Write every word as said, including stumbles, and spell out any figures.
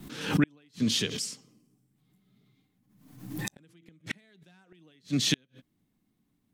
relationships. And if we compare that relationship